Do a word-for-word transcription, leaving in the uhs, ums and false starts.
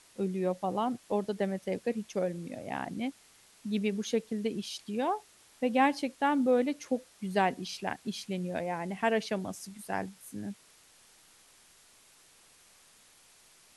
ölüyor falan. Orada Demet Evgar hiç ölmüyor yani gibi bu şekilde işliyor ve gerçekten böyle çok güzel işlen işleniyor yani her aşaması güzel dizinin.